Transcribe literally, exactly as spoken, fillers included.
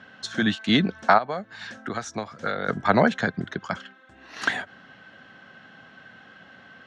ausführlich gehen, aber du hast noch äh, ein paar Neuigkeiten mitgebracht.